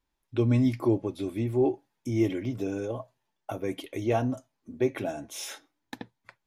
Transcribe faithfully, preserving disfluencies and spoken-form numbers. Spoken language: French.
Domenico Pozzovivo y est le leader avec Jan Bakelants.